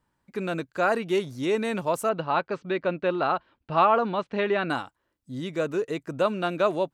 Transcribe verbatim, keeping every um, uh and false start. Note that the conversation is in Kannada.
ನನ್ ಕಾರಿಗೆ ಏನೇನ್ ಹೊಸಾದ್ ಹಾಕಸ್ಬೇಕಂತೆಲ್ಲಾ ಭಾಳ ಮಸ್ತ್ ಹೇಳ್ಯಾನ, ಈಗ್ ಅದ್ ಏಕ್ದಂ ನಂಗ ಒಪ್ಪ್.